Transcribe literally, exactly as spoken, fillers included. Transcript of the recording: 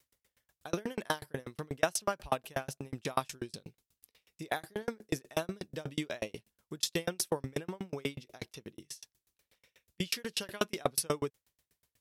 I learned an acronym from a guest on my podcast named Josh Rusin. The acronym is M W A, which stands for Minimum Wage Activities. Be sure to check out the episode with